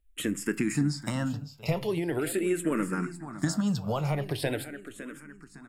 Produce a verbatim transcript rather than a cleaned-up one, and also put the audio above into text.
institutions, and Temple University is one of them. This means one hundred percent of